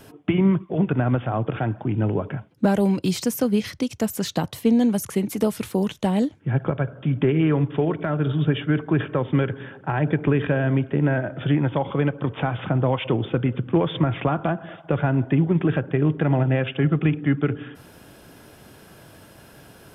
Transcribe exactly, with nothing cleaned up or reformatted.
beim Unternehmen selber hineinschauen können. Warum ist es so wichtig, dass das stattfindet? Was sehen Sie da für Vorteile? Ja, ich glaube, die Idee und die Vorteile daraus ist wirklich, dass wir eigentlich äh, mit diesen verschiedenen Sachen wie einen Prozess anstoßen können. Bei der Berufsmesse Leben, da können die Jugendlichen, die Eltern mal einen ersten Überblick über